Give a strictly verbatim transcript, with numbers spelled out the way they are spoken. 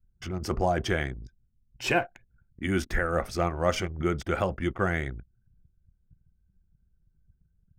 and supply chains. Check. Use tariffs on Russian goods to help Ukraine.